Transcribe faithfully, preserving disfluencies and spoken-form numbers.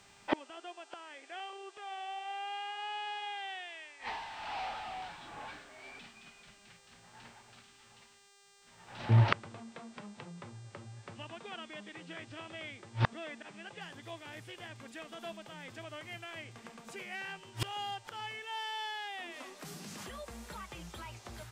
Của giao thông vận tải đâu rồi? Và món quà đặc biệt từ đi jay Tommy gửi tặng đến tất cả những cô gái xinh đẹp của trường giao thông vận tải trong buổi tối ngày hôm nay. Chị em giơ tay lên.